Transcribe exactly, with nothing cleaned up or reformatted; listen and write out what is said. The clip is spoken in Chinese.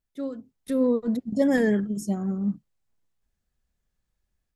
就就就真的不行。